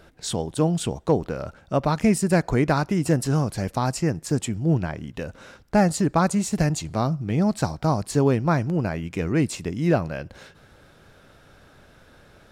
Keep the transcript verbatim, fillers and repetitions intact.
手中所购得，而巴 K 是在奎达地震之后才发现这具木乃伊的。但是巴基斯坦警方没有找到这位卖木乃伊给瑞奇的伊朗人。